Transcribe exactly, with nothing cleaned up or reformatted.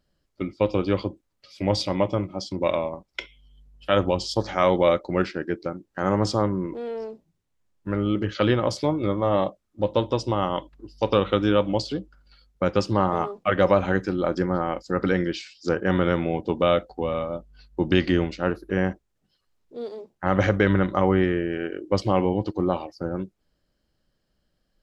في الفترة دي واخد في مصر عامة، حاسس إنه بقى مش عارف، بقى سطحي أو بقى كوميرشال جدا. يعني أنا مثلا امم. من اللي بيخليني أصلا إن أنا بطلت أسمع الفترة الأخيرة دي راب مصري، بقيت أسمع اه. أرجع بقى الحاجات القديمة في الراب الإنجليش زي إمينيم وتوباك و... وبيجي ومش عارف إيه. امم. أنا بحب إمينيم قوي، بسمع ألبوماته كلها حرفيا.